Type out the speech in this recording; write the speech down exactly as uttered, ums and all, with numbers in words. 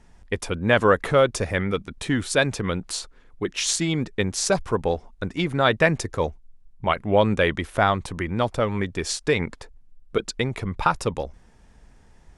It had never occurred to him that the two sentiments, which seemed inseparable and even identical, might one day be found to be not only distinct, but incompatible.